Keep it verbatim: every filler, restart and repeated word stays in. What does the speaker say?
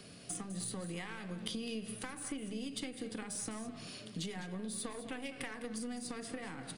de solo e água que facilite a infiltração de água no solo para a recarga dos lençóis freáticos.